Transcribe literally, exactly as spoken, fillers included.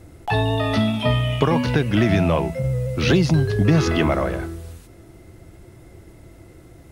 Проктоглевинол. Жизнь без геморроя.